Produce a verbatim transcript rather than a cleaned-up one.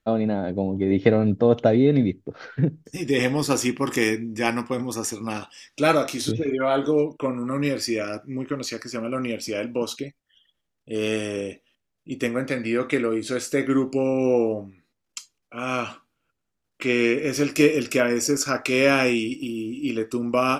No, ni nada, como que dijeron todo está bien y listo. Y dejemos así porque ya no podemos hacer nada. Claro, aquí Sí. sucedió algo con una universidad muy conocida que se llama la Universidad del Bosque, eh, y tengo entendido que lo hizo este grupo, ah, que es el que, el que a veces hackea y, y- y le tumba